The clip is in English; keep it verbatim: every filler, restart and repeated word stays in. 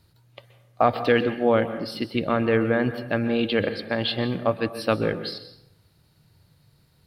After the war, the city underwent a major expansion of its suburbs.